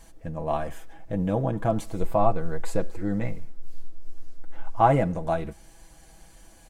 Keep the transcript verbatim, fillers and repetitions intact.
in the life, and no one comes to the Father except through me. I am the light of